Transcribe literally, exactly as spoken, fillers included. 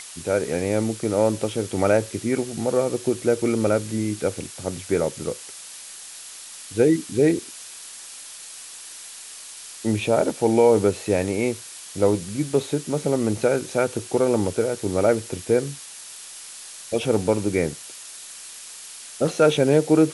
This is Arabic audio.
انت عارف يعني هي ممكن اه انتشرت وملاعب كتير، ومرة واحدة كل- تلاقي كل الملاعب دي اتقفلت، محدش بيلعب دلوقتي. زي زي مش عارف والله، بس يعني ايه، لو جيت بصيت مثلا من ساعة ساعة الكرة لما طلعت والملاعب الترتان انتشرت برضه جامد، بس عشان هي كرة